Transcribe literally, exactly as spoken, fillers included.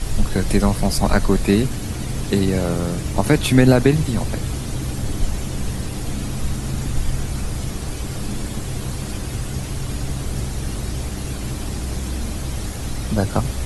Donc euh, tes enfants sont à côté et euh, en fait tu mènes la belle vie en fait. D'accord.